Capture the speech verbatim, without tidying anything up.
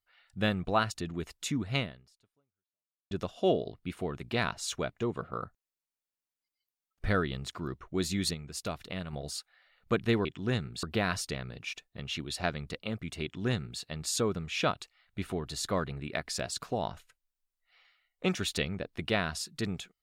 then blasted with two hands to the hole before the gas swept over her. Perion's group was using the stuffed animals, but they were limbs were gas damaged, and she was having to amputate limbs and sew them shut before discarding the excess cloth. Interesting that the gas didn't